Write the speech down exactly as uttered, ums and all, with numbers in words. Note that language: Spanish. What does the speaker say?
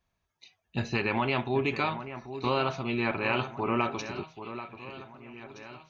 En ceremonia pública, toda la familia real juró la Constitución.